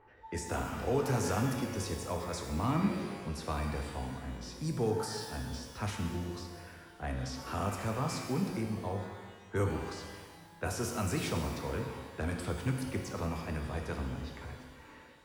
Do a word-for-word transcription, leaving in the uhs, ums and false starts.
Ist da Roter Sand gibt es jetzt auch als Roman, und zwar in der Form eines E-Books, eines Taschenbuchs, eines Hardcovers und eben auch Hörbuchs. Das ist an sich schon mal toll. Damit verknüpft gibt es aber noch eine weitere Neuigkeit.